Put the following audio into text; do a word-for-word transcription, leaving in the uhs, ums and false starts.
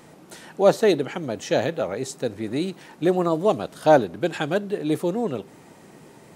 والسيد محمد شاهد الرئيس التنفيذي لمنظمة خالد بن حمد لفنون